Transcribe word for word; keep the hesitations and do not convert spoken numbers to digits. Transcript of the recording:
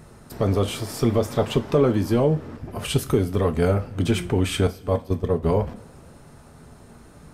Spędzać Sylwestra przed telewizją, a wszystko jest drogie, gdzieś pójść jest bardzo drogo.